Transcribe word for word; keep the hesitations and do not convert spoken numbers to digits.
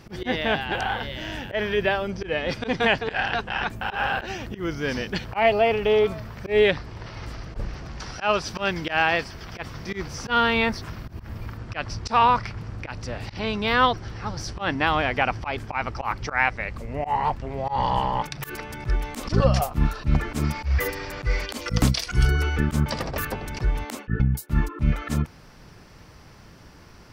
Yeah, yeah. Edited that one today. He was in it. Alright, later, dude. See ya. That was fun, guys. Got to do the science. Got to talk. Got to hang out. That was fun. Now I gotta fight five o'clock traffic. Womp womp. Ugh.